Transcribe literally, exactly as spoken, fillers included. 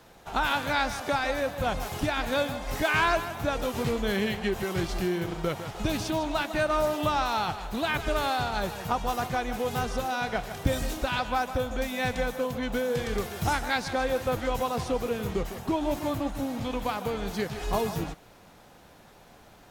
Arrascaeta, que arrancada do Bruno Henrique pela esquerda, deixou o lateral lá, lá atrás, a bola carimbou na zaga, tentava também Everton Ribeiro, Arrascaeta viu a bola sobrando, colocou no fundo do barbante, aos